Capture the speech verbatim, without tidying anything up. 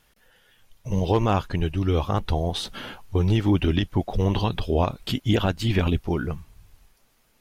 On remarque une douleur intense au niveau de l'hypochondre droit qui irradie vers l'épaule.